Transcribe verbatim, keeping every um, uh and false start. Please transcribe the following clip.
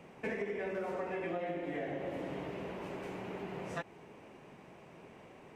Category के अंदर अपन ने डिवाइड किया है।